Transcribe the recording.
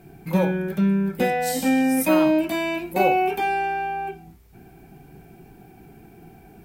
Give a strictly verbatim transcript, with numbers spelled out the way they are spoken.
ご、いち、さん